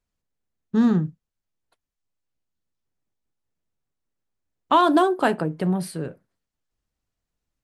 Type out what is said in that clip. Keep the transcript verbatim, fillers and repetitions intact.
うん。あ、何回か行ってます。